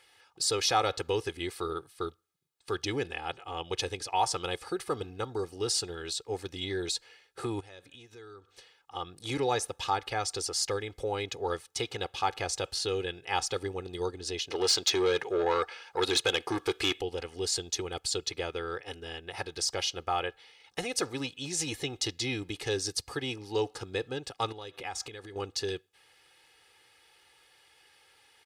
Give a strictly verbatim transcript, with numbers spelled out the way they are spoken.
So shout out to both of you for for for doing that, um, which I think is awesome. And I've heard from a number of listeners over the years who have either um, utilized the podcast as a starting point, or have taken a podcast episode and asked everyone in the organization to listen to it, or or there's been a group of people that have listened to an episode together and then had a discussion about it. I think it's a really easy thing to do because it's pretty low commitment, unlike asking everyone to